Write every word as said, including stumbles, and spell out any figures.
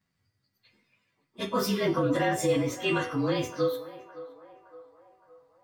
Es posible encontrarse en esquemas como estos